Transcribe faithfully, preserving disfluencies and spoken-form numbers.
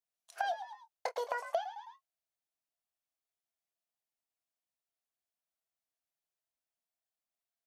受け取って。